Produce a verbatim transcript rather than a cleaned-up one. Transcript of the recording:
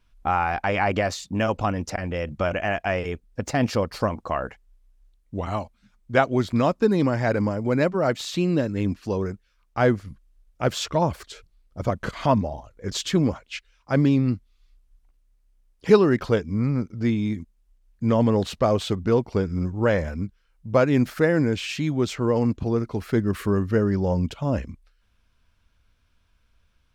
uh, I, I guess, no pun intended, but a, a potential trump card. Wow. That was not the name I had in mind. Whenever I've seen that name floated, I've I've scoffed. I thought, come on, it's too much. I mean, Hillary Clinton, the nominal spouse of Bill Clinton, ran, but in fairness, she was her own political figure for a very long time.